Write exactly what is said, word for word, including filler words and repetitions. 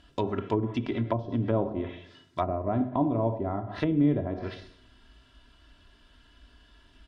over de politieke impasse in België, waar al ruim anderhalf jaar geen meerderheid was.